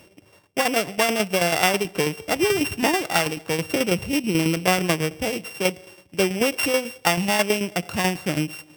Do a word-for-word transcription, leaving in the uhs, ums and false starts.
One of, one of the articles, a really small article, sort of hidden in the bottom of her page, said, the witches are having a conference